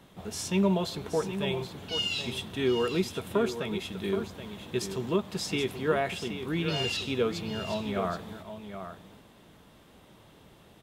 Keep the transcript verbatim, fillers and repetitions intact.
The single most important thing you should do, or at least the first thing you should do, is to look to see if you're actually breeding mosquitoes in your own yard.